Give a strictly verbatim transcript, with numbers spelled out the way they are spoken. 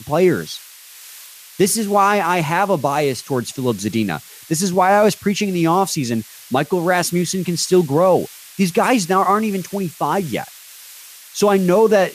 players. This is why I have a bias towards Filip Zadina. This is why I was preaching in the offseason, Michael Rasmussen can still grow. These guys now aren't even twenty-five yet. So I know that